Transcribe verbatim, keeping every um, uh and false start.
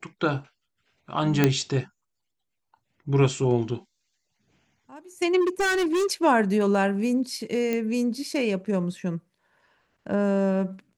tuttuk da anca Hmm. işte burası oldu. Abi senin bir tane vinç var diyorlar. Vinç, e, vinci şey yapıyormuşsun. Ee,